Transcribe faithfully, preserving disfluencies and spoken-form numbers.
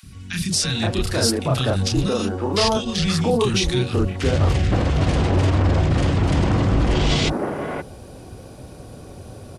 Официальный подкаст интернет-журнала школа жизни точка ру.